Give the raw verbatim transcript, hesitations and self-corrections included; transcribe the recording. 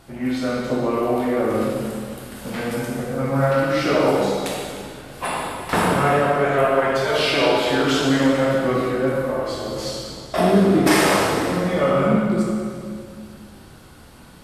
and use them to level the oven. And then I'm going to wrap your shelves. And I happen to have my test shelves here, so we don't have to go through that process. In the oven.